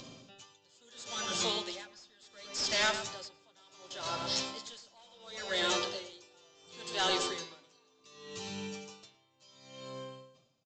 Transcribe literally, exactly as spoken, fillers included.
The food is wonderful. The atmosphere is great. Staff does a phenomenal job. It's just all the way around a good value for your money.